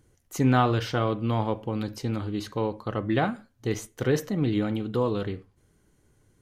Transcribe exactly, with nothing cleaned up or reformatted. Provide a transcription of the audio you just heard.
Ціна лише одного повноцінного військового корабля – десь триста мільйонів доларів.